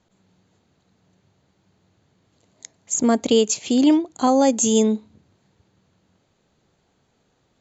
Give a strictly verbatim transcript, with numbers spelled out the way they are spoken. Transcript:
смотреть фильм аладдин